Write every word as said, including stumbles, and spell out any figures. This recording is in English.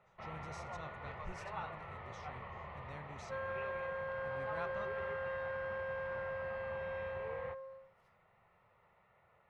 joins us to talk about his time in the industry and their new single. And we wrap up